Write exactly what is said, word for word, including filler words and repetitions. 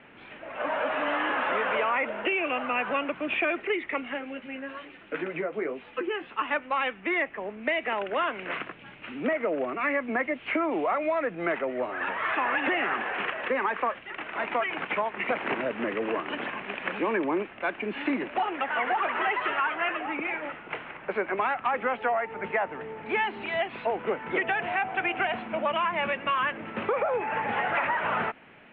You'd be ideal on my wonderful show. Please come home with me now. Uh, do you have wheels? Oh, yes, I have my vehicle, Mega One. Mega One? I have Mega Two. I wanted Mega One. Sorry. Damn. Damn, I thought... I thought Charlton Heston had Mega One. The only one that can see it. Wonderful. What a blessing I ran into you. Listen, am I, I dressed all right for the gathering? Yes, yes. Oh, good, good. You don't have to be dressed for what I have in mind. Woo-hoo!